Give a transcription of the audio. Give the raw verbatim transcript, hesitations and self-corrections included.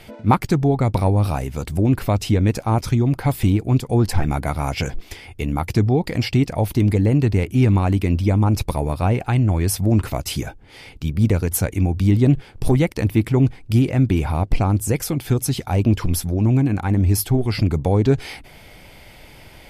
Magdeburger Brauerei wird Wohnquartier mit Atrium, Café und Oldtimer-Garage. In Magdeburg entsteht auf dem Gelände der ehemaligen Diamant-Brauerei ein neues Wohnquartier. Die Biederitzer Immobilien, Projektentwicklung GmbH, plant sechsundvierzig Eigentumswohnungen in einem historischen Gebäude,